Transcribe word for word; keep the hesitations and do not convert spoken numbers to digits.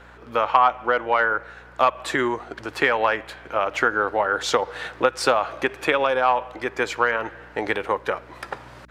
the hot red wire up to the tail light uh, trigger wire. So let's uh, get the tail light out, get this ran, and get it hooked up.